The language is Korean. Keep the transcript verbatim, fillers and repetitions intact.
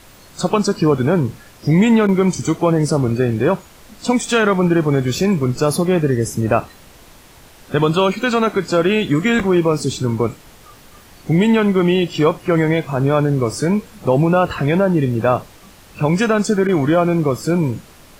첫 번째 키워드는 국민연금 주주권 행사 문제인데요. 청취자 여러분들이 보내주신 문자 소개해드리겠습니다. 네, 먼저 휴대전화 끝자리 육일구이 번 쓰시는 분. 국민연금이 기업 경영에 관여하는 것은 너무나 당연한 일입니다. 경제단체들이 우려하는 것은